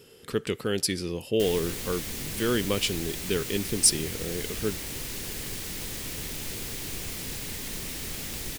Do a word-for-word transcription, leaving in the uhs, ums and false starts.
cryptocurrencies as a whole are, are very much in the, their infancy. I've heard